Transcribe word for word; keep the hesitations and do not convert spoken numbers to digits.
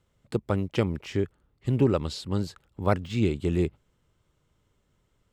تہٕ پنچم چھِ ہندولمس منٛز ورجیہ، ییٚلہِ